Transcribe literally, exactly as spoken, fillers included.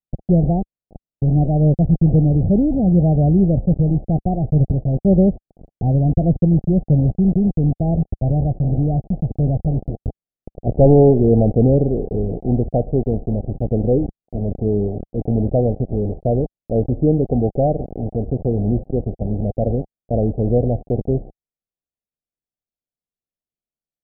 izquierda, pues no ha dado casi tiempo en digerir, no ha llegado al líder socialista para sorpresa de todos a adelantar los comicios con el fin de intentar parar las alegrías que se espera salir. Acabo de mantener eh, un despacho con Su Majestad el Rey, en el que he comunicado al jefe del Estado la decisión de convocar un Consejo de Ministros esta misma tarde para disolver las Cortes